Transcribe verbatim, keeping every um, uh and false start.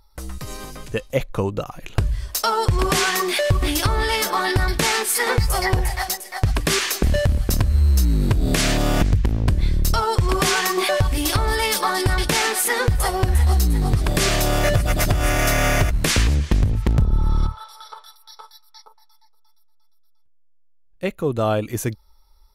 The Echo Dial. Oh, one, the only one I'm dancing for. Oh, one, the only one I'm dancing for. Echo Dial is a